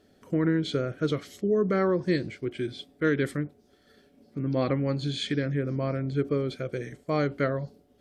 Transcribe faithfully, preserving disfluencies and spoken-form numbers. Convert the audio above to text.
corners. Uh, has a four barrel hinge, which is very different from the modern ones you see down here. The modern Zippos have a five barrel